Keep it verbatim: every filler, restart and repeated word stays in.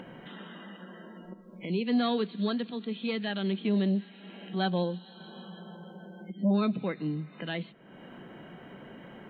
And even though it's wonderful to hear that on a human level, it's more important that I